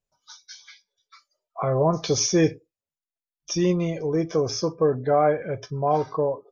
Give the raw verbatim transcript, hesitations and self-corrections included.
I want to see Teeny Little Super Guy at Malco